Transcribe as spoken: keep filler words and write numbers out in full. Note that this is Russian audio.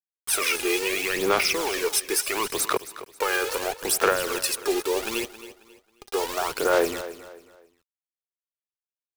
К сожалению, я не нашел ее в списке выпусков, поэтому устраивайтесь поудобнее. Дом на окраине.